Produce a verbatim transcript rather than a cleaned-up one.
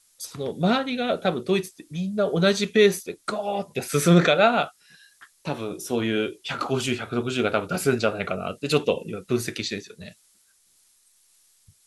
その周りが多分ドイツってみんな同じペースでゴーって進むから、多分そういうひゃくごじゅう、ひゃくろくじゅうが多分出せるんじゃないかなってちょっと今分析してるんですよね。